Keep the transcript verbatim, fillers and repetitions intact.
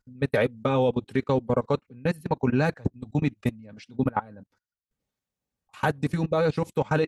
متعب بقى وابو تريكه وبركات، الناس دي ما كلها كانت نجوم الدنيا مش نجوم العالم. حد فيهم بقى شفته حاله